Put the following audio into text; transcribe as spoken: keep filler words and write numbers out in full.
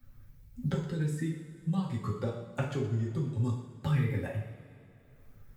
Doctor ꯑꯁꯤ ꯃꯥꯒꯤ ꯈꯨꯠꯇ ꯑꯆꯧꯕ ꯌꯦꯇꯨꯝ ꯑꯃ ꯄꯥꯏꯔꯒ ꯂꯥꯛꯏ꯫